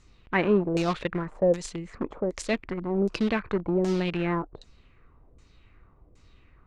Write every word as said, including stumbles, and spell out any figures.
I eagerly offered my services, which were accepted, and we conducted the young lady out.